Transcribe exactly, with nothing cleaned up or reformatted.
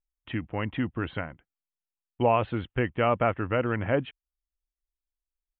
two point two percent. Losses picked up after veteran hedge